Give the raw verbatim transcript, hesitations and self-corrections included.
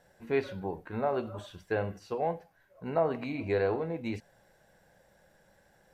Facebook neɣ deg usebter n tesɣunt neɣ deg yigrawen i d-yessuffɣen.